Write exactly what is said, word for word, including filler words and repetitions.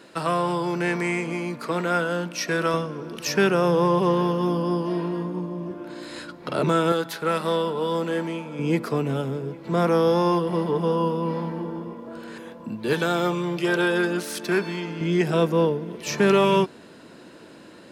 بهانه می کند چرا چرا غمت رها نمی کند مرا، دلم گرفته بی هوا چرا.